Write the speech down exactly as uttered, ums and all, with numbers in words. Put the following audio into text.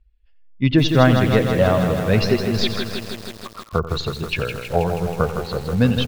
You're just trying to get down the basic purpose of the church or the purpose of the ministry.